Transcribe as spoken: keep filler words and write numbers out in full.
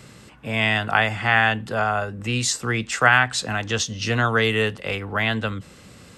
And I had uh, these three tracks, and I just generated a random